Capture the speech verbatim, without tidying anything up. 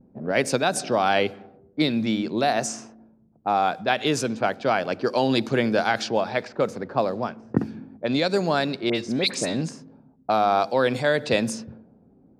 right? So that's dry. In the less, uh, that is in fact dry. Like you're only putting the actual hex code for the color once. And the other one is mixins, uh, or inheritance.